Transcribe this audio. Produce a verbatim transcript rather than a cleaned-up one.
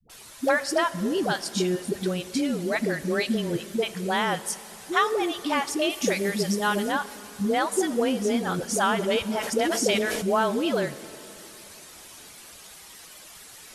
First up, we must choose between two record-breakingly thick lads. How many cascade triggers is not enough? Nelson weighs in on the side of Apex Devastator, while Wheeler